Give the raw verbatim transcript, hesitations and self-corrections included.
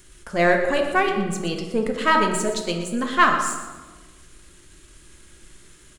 Clara quite frightens me to think of having such things in the house.